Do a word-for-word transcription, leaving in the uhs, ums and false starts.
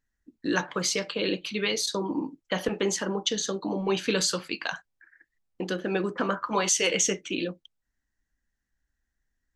las poesías que él escribe son, te hacen pensar mucho, son como muy filosóficas. Entonces me gusta más como ese, ese estilo.